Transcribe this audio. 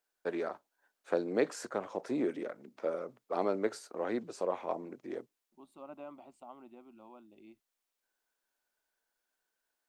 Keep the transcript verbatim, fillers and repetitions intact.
سريعة، فالmix كان خطير يعني، أنت عمل mix رهيب بصراحة عمرو دياب. بُص، هو أنا دايمًا باحس عمرو دياب اللي هو اللي إيه